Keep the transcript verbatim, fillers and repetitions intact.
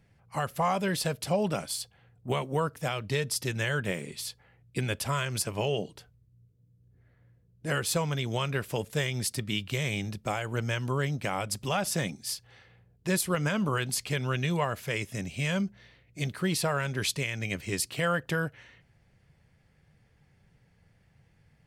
Our fathers have told us what work thou didst in their days, in the times of old. There are so many wonderful things to be gained by remembering God's blessings. This remembrance can renew our faith in Him, increase our understanding of His character,